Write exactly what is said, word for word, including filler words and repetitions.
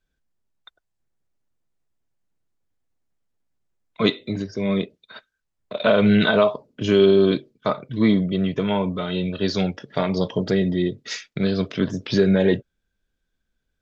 Oui, exactement, oui. Euh, alors, je, enfin, oui, bien évidemment, ben, il y a une raison, enfin, dans un premier temps, il y a des, une raison peut-être plus analytique